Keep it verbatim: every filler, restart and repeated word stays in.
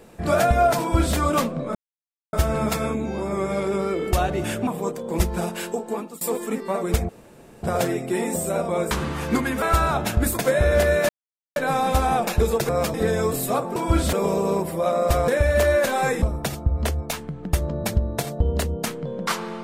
Eu juro, Wari, mas vou te contar o quanto sofri para aguentar. E quem sabe assim, não me vá, me supera. Eu sou pra eu só pro Jeová.